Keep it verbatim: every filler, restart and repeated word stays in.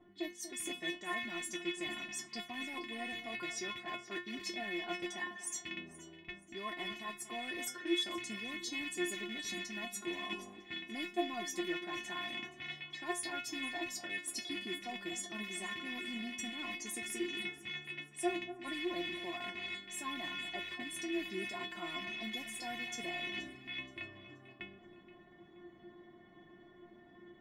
Check specific diagnostic exams to find out where to focus your prep for each area of the test. Your MCAT score is crucial to your chances of admission to med school. Make the most of your prep time. Trust our team of experts to keep you focused on exactly what you need to know to succeed. So, what are you waiting for? Sign up at Princeton Review dot com and get started today.